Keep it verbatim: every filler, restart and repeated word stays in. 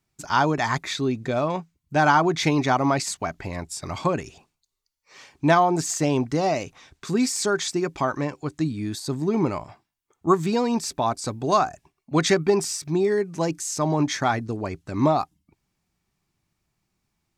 I would actually go that I would change out of my sweatpants and a hoodie. Now, on the same day, police searched the apartment with the use of luminol, revealing spots of blood, which had been smeared like someone tried to wipe them up.